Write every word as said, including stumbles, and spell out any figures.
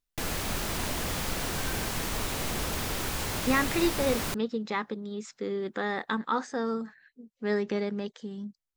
Yeah, I'm pretty good at making Japanese food, but I'm also really good at making